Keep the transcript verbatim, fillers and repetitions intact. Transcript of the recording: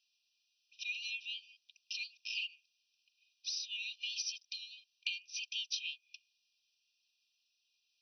Following Gyeonggang, Suwon City, and City Chain.